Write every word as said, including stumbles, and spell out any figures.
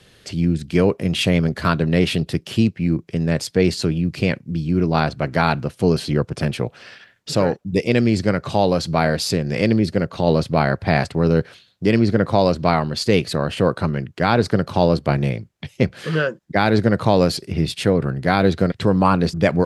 to use guilt and shame and condemnation to keep you in that space so you can't be utilized by God the fullest of your potential. So right. the enemy is going to call us by our sin. The enemy is going to call us by our past, whether the enemy is going to call us by our mistakes or our shortcomings. God is going to call us by name. God is going to call us his children. God is going to remind us that we're